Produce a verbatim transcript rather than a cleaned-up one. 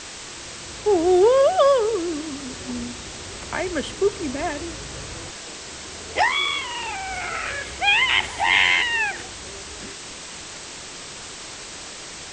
Ooh, I'm a spooky man.